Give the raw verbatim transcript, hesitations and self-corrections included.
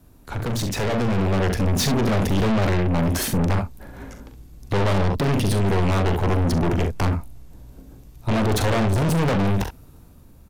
가끔씩 제가 듣는 음악을 듣는 친구들한테 이런 말을 많이 듣습니다. 너가 어떤 기준으로 음악을 고르는지 모르겠다. 아마도 저랑 상승감은